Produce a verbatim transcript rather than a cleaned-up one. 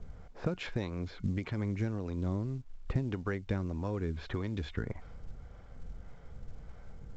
Such things, becoming generally known, tend to break down the motives to industry.